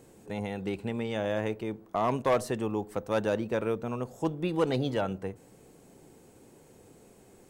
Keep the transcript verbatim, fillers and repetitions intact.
हैं। देखने में ये आया है कि आम तौर से जो लोग फतवा जारी कर रहे होते हैं उन्होंने ख़ुद भी वो नहीं जानते